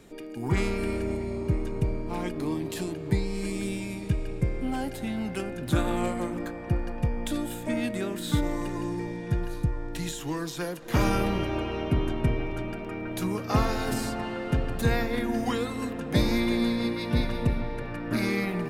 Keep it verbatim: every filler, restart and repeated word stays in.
We are going to be light in the dark to feed your souls. These words have come to us, they will be in